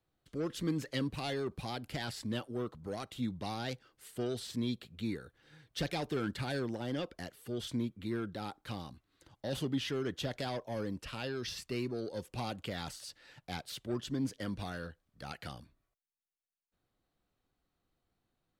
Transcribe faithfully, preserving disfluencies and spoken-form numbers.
Sportsman's Empire Podcast Network, brought to you by Full Sneak Gear. Check out their entire lineup at full sneak gear dot com. Also be sure to check out our entire stable of podcasts at sportsmans empire dot com.